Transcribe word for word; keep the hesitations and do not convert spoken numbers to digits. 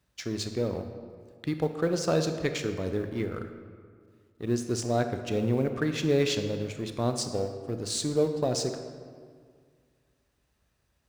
Centuries ago, people criticize a picture by their ear. It is this lack of genuine appreciation that is responsible for the pseudo-classic